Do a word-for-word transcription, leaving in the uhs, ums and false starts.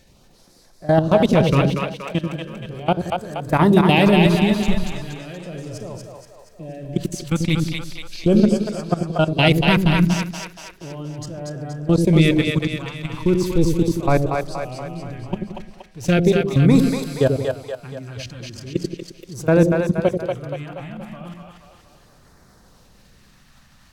Ähm, Habe ich ja schon. Daniel leider nicht. Nichts wirklich Schlimmes, aber live einfach. Und äh, dann musste mir den kurzfristig Zeit absagen. Deshalb ihr mich hier an dieser Stelle seht, ist alles super einfach.